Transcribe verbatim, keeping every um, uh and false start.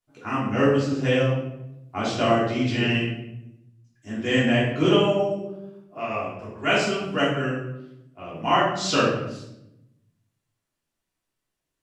I'm nervous as hell. I start DJing, and then that good old uh, progressive record, uh, Martin Circus.